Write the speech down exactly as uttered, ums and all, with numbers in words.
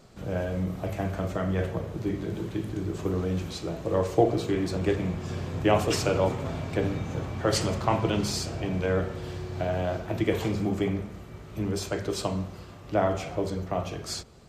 Um, I can't confirm yet what the, the, the, the full arrangements of that, but our focus really is on getting the office set up, getting a person of competence in there, uh, and to get things moving in respect of some large housing projects.